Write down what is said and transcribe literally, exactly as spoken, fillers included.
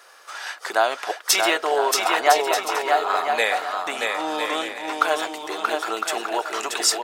그 다음에 복지제도를 많이 알고 있는 네. 근데 이분은 북한을 샀기 때문에 그런 정보가 부족했을